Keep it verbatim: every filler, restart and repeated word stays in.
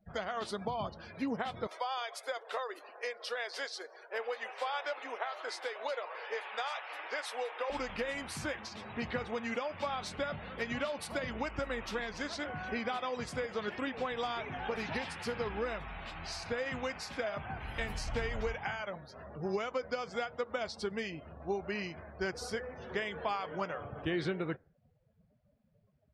to Harrison Barnes. You have to find Steph Curry in transition. And when you find him, you have to stay with him. If not, this will go to game six. Because when you don't find Steph and you don't stay with him in transition, he not only stays on the three-point line, but he gets to the rim. Stay with Steph and stay with Adams. Whoever does that the best, to me, will be the six, game five winner. Gaze into the